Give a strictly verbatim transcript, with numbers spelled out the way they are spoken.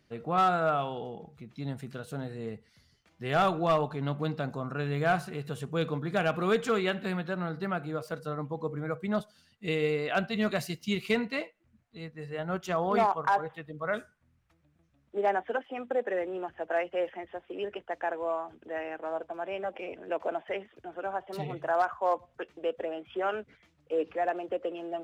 adecuada o que tienen filtraciones de, de agua o que no cuentan con red de gas, esto se puede complicar. Aprovecho y antes de meternos en el tema que iba a ser tratar un poco Primeros Pinos, eh, ¿han tenido que asistir gente eh, desde anoche a hoy no, por, a... por este temporal? Mira, nosotros siempre prevenimos a través de Defensa Civil, que está a cargo de Roberto Moreno, que lo conocés. Nosotros hacemos sí. un trabajo de prevención, eh, claramente teniendo en